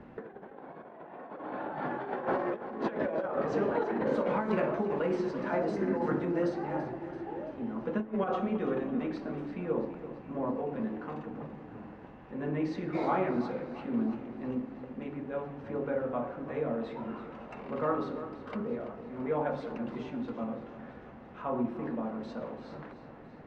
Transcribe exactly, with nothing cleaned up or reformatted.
Check that out. It's so hard. You gotta pull the laces and tie this thing over, do this and that. You know, but then they watch me do it, and it makes them feel more open and comfortable. And then they see who I am as a human, and maybe they'll feel better about who they are as humans, regardless of who they are. You know, we all have certain issues about how we think about ourselves.